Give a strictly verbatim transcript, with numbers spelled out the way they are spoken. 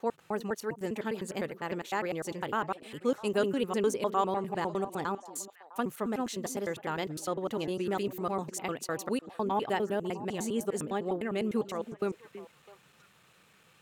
four more than hundreds and including going to those of all more ounces. Fun from mention the senators down and so what to be made from moral experts. We all know that no like me sees those one woman to